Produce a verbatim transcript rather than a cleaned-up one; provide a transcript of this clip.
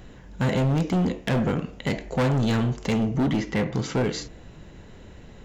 I am meeting Abram at Kwan Yam Theng Buddhist Temple first.